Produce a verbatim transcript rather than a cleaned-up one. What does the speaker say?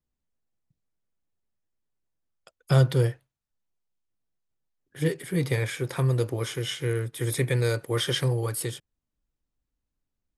啊，对，瑞瑞典是他们的博士是就是这边的博士生物，我记着。